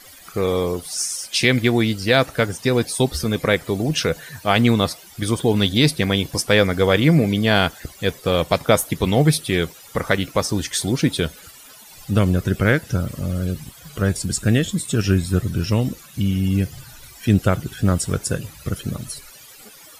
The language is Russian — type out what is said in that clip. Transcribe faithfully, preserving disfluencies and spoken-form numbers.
с чем его едят, как сделать собственный проект лучше. Они у нас, безусловно, есть, и мы о них постоянно говорим. У меня это подкаст типа новости. Проходите по ссылочке, слушайте. Да, у меня три проекта. Проект бесконечности, жизнь за рубежом и FinTarget, финансовая цель, про финансы.